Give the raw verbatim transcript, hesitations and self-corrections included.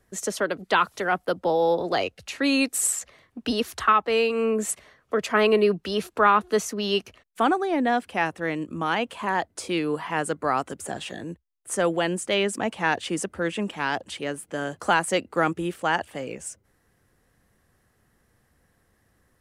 to sort of doctor up the bowl, like treats, beef toppings. We're trying a new beef broth this week. Funnily enough, Catherine, my cat, too, has a broth obsession. So Wednesday is my cat. She's a Persian cat. She has the classic grumpy flat face.